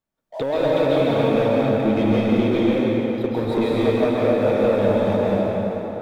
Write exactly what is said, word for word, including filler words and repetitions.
Toda la historia moderna, incluyendo el Libro, se considera una parte de la Edad Media.